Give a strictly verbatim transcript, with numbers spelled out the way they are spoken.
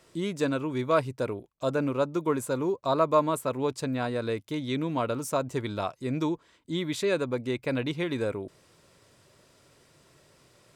ಈ ಜನರು ವಿವಾಹಿತರು, ಅದನ್ನು ರದ್ದುಗೊಳಿಸಲು ಅಲಬಾಮಾ ಸರ್ವೋಚ್ಛ ನ್ಯಾಯಾಲಯಕ್ಕೆ ಏನೂ ಮಾಡಲು ಸಾಧ್ಯವಿಲ್ಲ, ಎಂದು ಈ ವಿಷಯದ ಬಗ್ಗೆ ಕೆನಡಿ ಹೇಳಿದರು.